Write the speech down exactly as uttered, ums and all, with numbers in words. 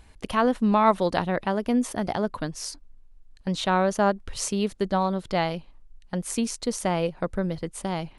The Caliph marvelled at her elegance and eloquence, and Shahrazad perceived the dawn of day, and ceased to say her permitted say.